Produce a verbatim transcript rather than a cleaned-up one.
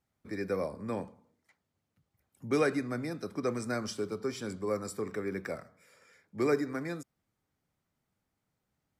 передавал. Но был один момент, откуда мы знаем, что эта точность была настолько велика. Был один момент,